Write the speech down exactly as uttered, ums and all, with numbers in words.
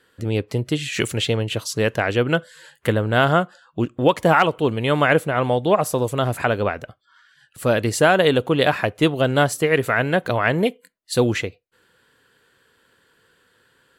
الأكاديمية بتنتج، شفنا شيء من شخصيتها عجبنا كلمناها، ووقتها على طول من يوم ما عرفنا على الموضوع استضفناها في حلقة بعدها. فرسالة إلى كل أحد تبغى الناس تعرف عنك أو عنك، سووا شيء.